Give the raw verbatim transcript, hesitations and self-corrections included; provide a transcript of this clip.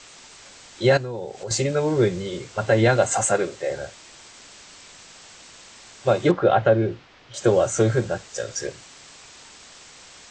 矢のお尻の部分にまた矢が刺さるみたいな。まあよく当たる人はそういう風になっちゃうんですよ。